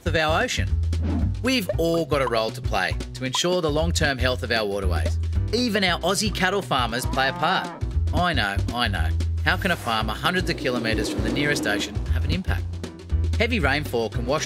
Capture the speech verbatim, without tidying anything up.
depth of our ocean. We've all got a role to play to ensure the long-term health of our waterways. Even our Aussie cattle farmers play a part. I know, I know. How can a farmer hundreds of kilometres from the nearest ocean have an impact? Heavy rainfall can wash